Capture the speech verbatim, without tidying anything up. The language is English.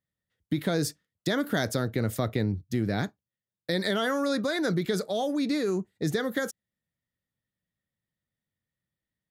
because Democrats aren't going to fucking do that. And, and I don't really blame them, because all we do is Democrats